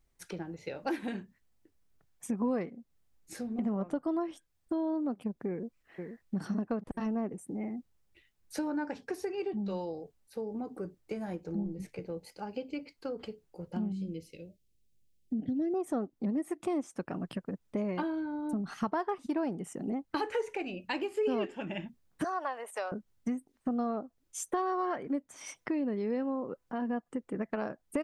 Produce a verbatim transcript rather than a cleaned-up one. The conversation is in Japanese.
好きなんですよ。すごい。そう、え、でも男の人の曲、なかなか歌えないですね。そう、なんか低すぎると、うん、そううまく出ないと思うんですけど、うん、ちょっと上げていくと結構楽しいんですよ。うん、たまにその米津玄師とかの曲ってその幅が広いんですよね。あ、確かに上げすぎるとね。そう、そうなんですよ。その下はめっちゃ低いのに上も上がってて、だから全